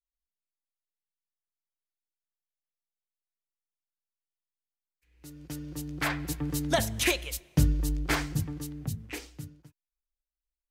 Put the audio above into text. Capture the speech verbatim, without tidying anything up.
Let's kick it.